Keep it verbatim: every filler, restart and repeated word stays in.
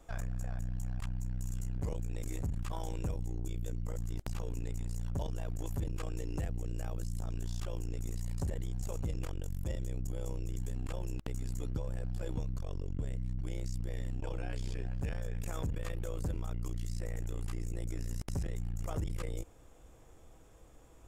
Broke nigga, I don't know who even birthed these hoe niggas. All that woofing on the net, well now it's time to show niggas. Steady talking on the fam and we don't even know niggas. But go ahead, play one call away, we ain't sparing no that shit dead. Count bandos in my Gucci sandals, these niggas is sick, probably hating.